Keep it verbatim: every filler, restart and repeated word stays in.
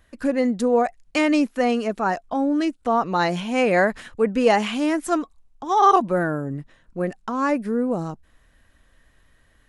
I could endure anything if I only thought my hair would be a handsome auburn when I grew up.